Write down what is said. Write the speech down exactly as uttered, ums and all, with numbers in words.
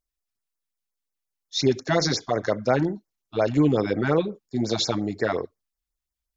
Si et cases per Cap d'Any, la lluna de mel dins de Sant Miquel.